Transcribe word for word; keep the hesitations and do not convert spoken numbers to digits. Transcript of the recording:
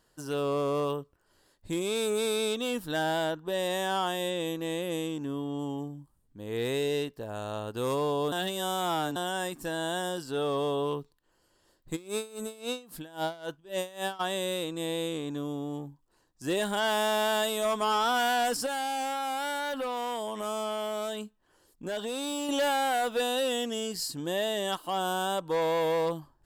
זאת היא נפלאת בעינינו, מאת אדוני הייתה זאת, היא נפלאת בעינינו, זה היום עשה אדוני, נגילה ונשמחה בו.